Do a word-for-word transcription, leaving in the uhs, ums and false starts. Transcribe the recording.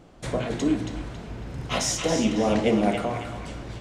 But I did. I studied while I'm in my car.